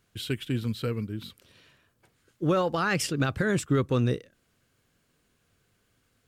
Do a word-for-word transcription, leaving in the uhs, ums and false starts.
sixties and seventies? Well, I actually, my parents grew up on the